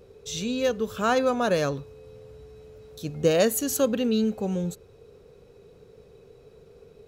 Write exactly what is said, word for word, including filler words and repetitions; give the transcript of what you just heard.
Dia do raio amarelo, que desce sobre mim como um